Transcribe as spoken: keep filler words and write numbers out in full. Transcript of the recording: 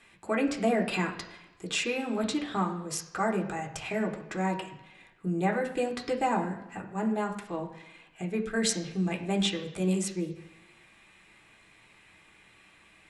According to their account, the tree on which it hung was guarded by a terrible dragon, who never failed to devour, at one mouthful, every person who might venture within his reach.